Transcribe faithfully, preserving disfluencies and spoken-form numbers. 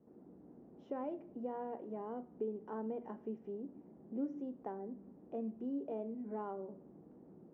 Shaikh Yahya Bin Ahmed Afifi Lucy Tan and B N Rao